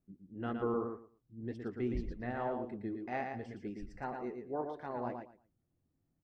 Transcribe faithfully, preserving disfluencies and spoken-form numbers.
number Mister Beast, but now we can do at Mister Beast. It's kind of, it, it works kind of like